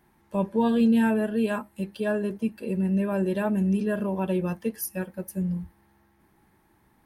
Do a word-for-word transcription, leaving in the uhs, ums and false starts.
Papua Ginea Berria ekialdetik mendebaldera mendilerro garai batek zeharkatzen du.